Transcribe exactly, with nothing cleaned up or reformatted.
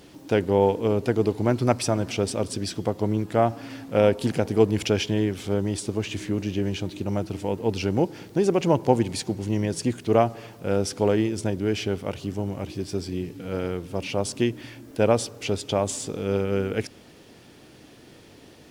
tego, tego dokumentu, napisany przez arcybiskupa Kominka kilka tygodni wcześniej w miejscowości Fiuggi, dziewięćdziesiąt kilometrów od, od Rzymu. No i zobaczymy odpowiedź biskupów niemieckich, która z kolei znajduje się w archiwum archidiecezji warszawskiej teraz przez czas